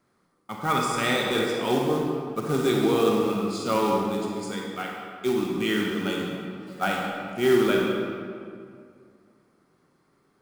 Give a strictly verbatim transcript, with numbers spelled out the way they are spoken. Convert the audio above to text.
I'm kind of sad that it's over because it was one of the shows that you can say, like, it was very relatable. Like, very relatable.